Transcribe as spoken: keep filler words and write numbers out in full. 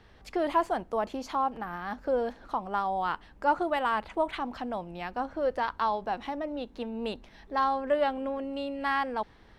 คือถ้าส่วนตัวที่ชอบนะคือของเราอ่ะก็คือเวลาพวกทำขนมเนี้ยก็คือจะเอาแบบให้มันมีกิมมิคเล่าเรื่องนู่นนี่นั่นแล้ว